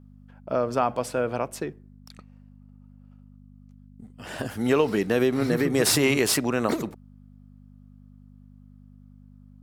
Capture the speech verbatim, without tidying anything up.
v zápase v Hradci? Mělo by, nevím, nevím jestli, jestli bude nastupovat.